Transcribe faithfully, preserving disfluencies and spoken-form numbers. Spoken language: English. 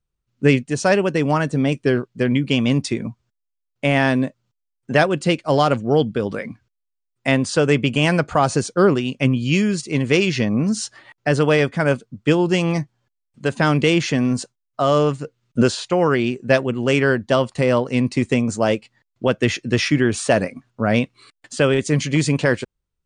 They decided what they wanted to make their, their new game into. And that would take a lot of world building. And so they began the process early and used invasions as a way of kind of building the foundations of the story that would later dovetail into things like what the sh- the shooter's setting, right? So it's introducing characters